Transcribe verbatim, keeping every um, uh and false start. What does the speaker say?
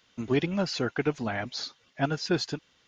Completing the circuit of lamps, an assistant